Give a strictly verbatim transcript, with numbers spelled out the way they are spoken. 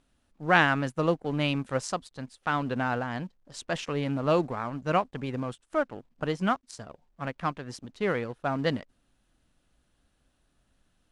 Ram is the local name for a substance found in our land, especially in the low ground, that ought to be the most fertile, but is not so, on account of this material found in it.